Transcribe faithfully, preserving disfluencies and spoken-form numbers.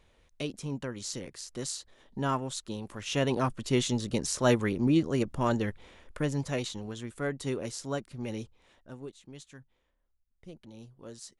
eighteen thirty-six. This novel scheme for shutting off petitions against slavery immediately upon their presentation was referred to a select committee, of which Mister Pinckney was